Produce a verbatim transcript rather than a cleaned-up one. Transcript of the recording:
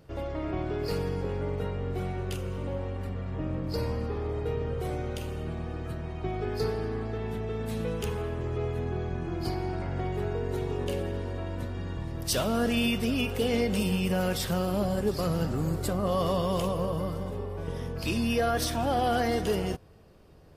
চারিদিকে নিরাশার বালুচর, কি আশায়